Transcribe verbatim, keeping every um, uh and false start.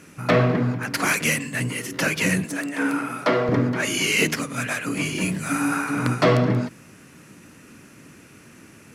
twagendanye tutagenzanya ayitwa bararuhiga